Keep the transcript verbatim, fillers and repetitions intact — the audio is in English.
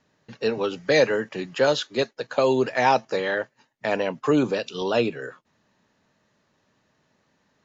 it was better to just get the code out there and improve it later.